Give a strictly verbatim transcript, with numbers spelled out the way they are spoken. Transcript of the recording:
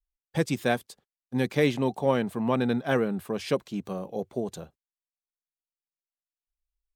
petty theft, and the occasional coin from running an errand for a shopkeeper or porter.